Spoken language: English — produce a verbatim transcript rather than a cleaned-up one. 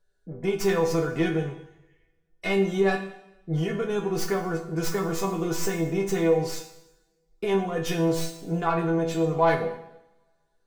details that are given, and yet you've been able to discover discover some of those same details in legends not even mentioned in the Bible.